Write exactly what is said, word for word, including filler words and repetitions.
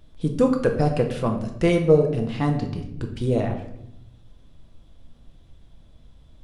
He took the packet from the table and handed it to Pierre.